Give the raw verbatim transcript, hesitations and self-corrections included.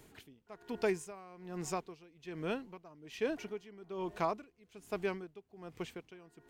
krwi. Tak tutaj w zamian za to, że idziemy, badamy się, przychodzimy do kadr i przedstawiamy dokument poświadczający